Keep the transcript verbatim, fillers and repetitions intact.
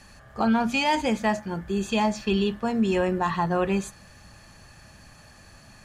Conocidas estas noticias, Filipo envió embajadores